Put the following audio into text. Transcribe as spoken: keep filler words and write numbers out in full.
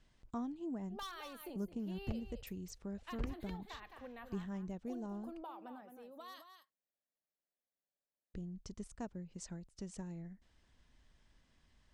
On he went, looking up into the trees for a furry bunch behind every log, hoping to discover his heart's desire.